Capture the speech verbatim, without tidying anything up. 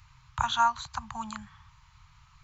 пожалуйста бунин